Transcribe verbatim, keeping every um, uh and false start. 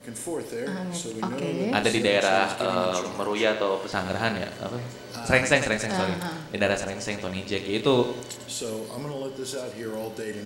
Okay. Ada di daerah uh, Meruya atau Pesanggerahan ya, apa? Serengseng, Serengseng sorry, uh-huh. di daerah Serengseng, Tony Jack itu.